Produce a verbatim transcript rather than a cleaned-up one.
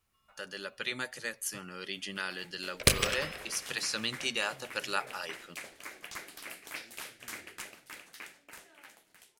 Si tratta della prima creazione originale dell'autore espressamente ideata per la Icon.